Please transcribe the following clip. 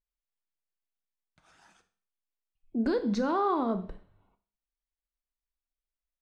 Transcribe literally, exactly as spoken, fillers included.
Good job!